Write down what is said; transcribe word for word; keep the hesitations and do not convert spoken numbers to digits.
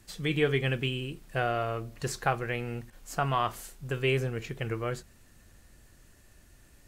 this video we're going to be uh, discovering some of the ways in which you can reverse